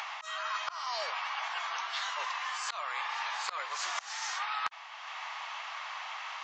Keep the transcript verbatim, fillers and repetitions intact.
Oh, sorry. Sorry, what's it?